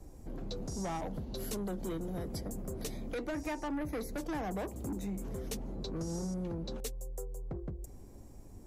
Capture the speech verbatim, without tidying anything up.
Wow, সুন্দর clean হয়েছে। এরপর কি আমরা ফেস প্যাক লাগাবো? জি।